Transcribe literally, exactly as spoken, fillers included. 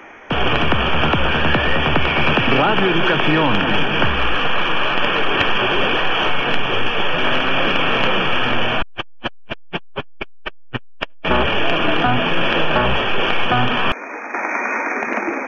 Radio Educación.